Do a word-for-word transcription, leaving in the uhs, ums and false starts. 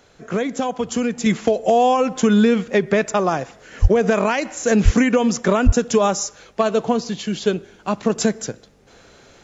Greater opportunity for all to live a better life, where the rights and freedoms granted to us by the Constitution are protected.